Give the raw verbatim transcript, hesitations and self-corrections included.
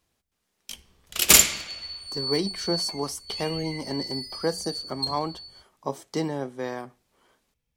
The waitress was carrying an impressive amount of dinnerware.